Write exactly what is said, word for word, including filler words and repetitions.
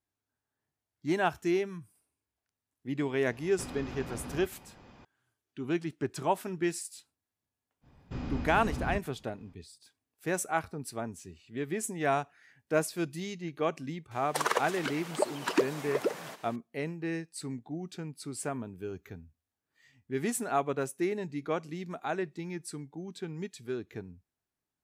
Je nachdem, wie du reagierst, wenn dich etwas trifft, du wirklich betroffen bist, du gar nicht einverstanden bist. Vers achtundzwanzig. Wir wissen ja, dass für die, die Gott lieb haben, alle Lebensumstände am Ende zum Guten zusammenwirken. Wir wissen aber, dass denen, die Gott lieben, alle Dinge zum Guten mitwirken.